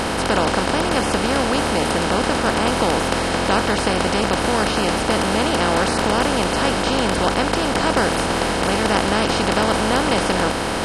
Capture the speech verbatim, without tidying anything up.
hospital, complaining of severe weakness in both of her ankles. Doctors say the day before she had spent many hours squatting in tight jeans while emptying cupboards. Later that night, she developed numbness in her